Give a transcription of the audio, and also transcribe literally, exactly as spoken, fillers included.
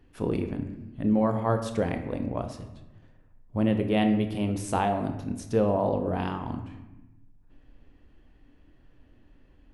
full even, and more heart-strangling was it, when it again became silent and still all around.